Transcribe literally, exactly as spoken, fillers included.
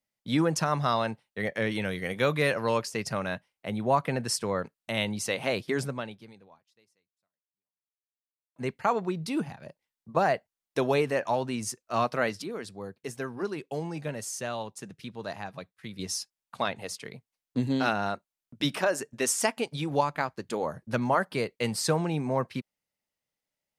You and Tom Holland, you're, uh, you know, you're going to go get a Rolex Daytona, and you walk into the store and you say, hey, here's the money, give me the watch. They say, sorry. They probably do have it. But the way that all these authorized dealers work is they're really only going to sell to the people that have like previous client history. Mm-hmm. Uh, because the second you walk out the door, the market and so many more people